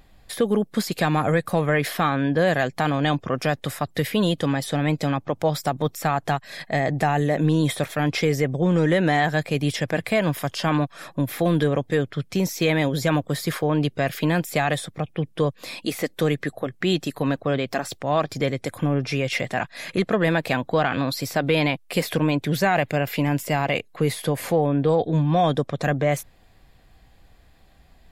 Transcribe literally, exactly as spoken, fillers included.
Questo gruppo si chiama Recovery Fund, in realtà non è un progetto fatto e finito, ma è solamente una proposta abbozzata eh, dal ministro francese Bruno Le Maire, che dice: perché non facciamo un fondo europeo tutti insieme e usiamo questi fondi per finanziare soprattutto i settori più colpiti, come quello dei trasporti, delle tecnologie, eccetera. Il problema è che ancora non si sa bene che strumenti usare per finanziare questo fondo. Un modo potrebbe essere